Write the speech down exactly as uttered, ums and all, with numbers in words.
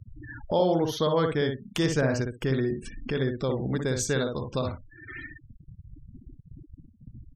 Oulussa oikein kesäiset kelit, kelit ollut. Miten siellä tota,